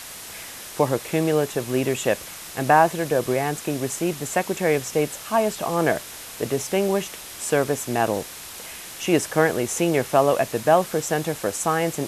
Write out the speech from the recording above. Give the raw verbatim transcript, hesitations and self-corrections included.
For her cumulative leadership, Ambassador Dobriansky received the Secretary of State's highest honor, the Distinguished Service Medal. She is currently Senior Fellow at the Belfer Center for Science and